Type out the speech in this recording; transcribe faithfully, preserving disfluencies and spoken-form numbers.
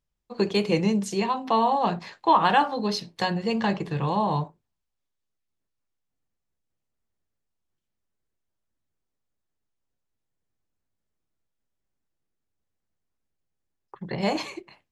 그게 되는지 한번 꼭 알아보고 싶다는 생각이 들어. 그래?